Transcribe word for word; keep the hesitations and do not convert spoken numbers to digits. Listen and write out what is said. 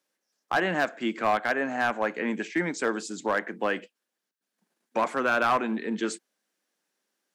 I didn't have Peacock. I didn't have like any of the streaming services where I could like buffer that out and, and just